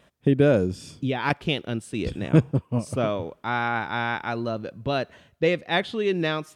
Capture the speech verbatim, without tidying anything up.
He does. Yeah, I can't unsee it now. So I, I I love it. But they have actually announced